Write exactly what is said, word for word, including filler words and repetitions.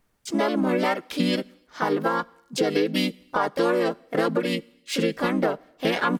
optional म्हणल्यार खीर, हलवा, जलेबी, पातोळ्यो, रबडी, श्रीखंड हे आमचे